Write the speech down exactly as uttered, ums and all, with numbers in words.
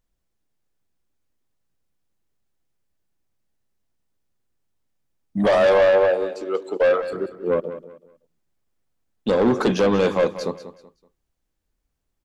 Vai, vai, vai, non ti preoccupare, non ti preoccupare. No, Hulk già me l'hai fatto.